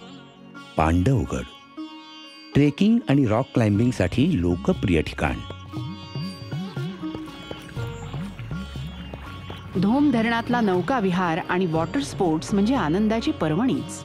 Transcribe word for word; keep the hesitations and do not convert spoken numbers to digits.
पांडवगड, trekking आणि rock क्लाइम्बिंगसाठी लोकप्रिय ठिकाण. धोम धरणातला नौका विहार आणि वॉटर स्पोर्ट्स म्हणजे आनंदाची पर्वणीच.